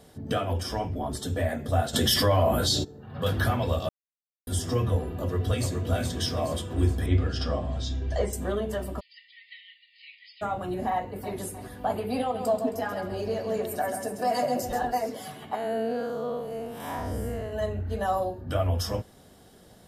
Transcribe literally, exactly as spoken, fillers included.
Donald Trump wants to ban plastic straws, but Kamala the struggle of replacing plastic straws with paper straws. It's really difficult when you had, if you're just, like if you don't gulp it down immediately, it starts to bend, and, and then, you know. Donald Trump